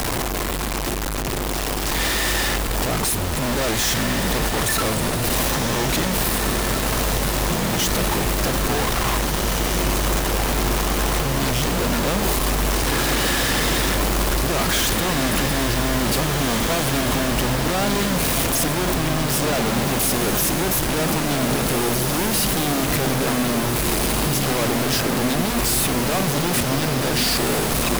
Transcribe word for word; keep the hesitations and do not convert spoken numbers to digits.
Так, дальше топор сразу в руки. Аж такой топор. Неожиданно, да? Так, что мы тут можем увидеть? Базовую комнату убрали. Свет не взяли, где свет? Свет спрятанный где-то вот здесь. И когда мы взрывали большой динамит, сюда взрыв не дошел.